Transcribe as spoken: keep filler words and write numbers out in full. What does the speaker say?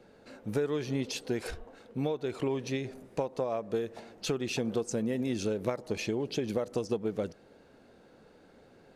wyróżnić tych młodych ludzi po to, aby czuli się docenieni, że warto się uczyć, warto zdobywać